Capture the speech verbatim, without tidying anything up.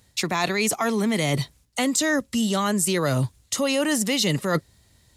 Your batteries are limited. Enter Beyond Zero, Toyota's vision for a